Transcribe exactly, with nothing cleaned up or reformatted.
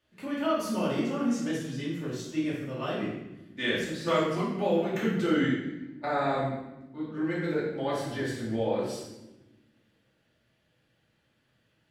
Can we come up with some ideas? I think some messages in for a stinger for the lady. Yeah, so, well, we could do, um, remember that my suggestion was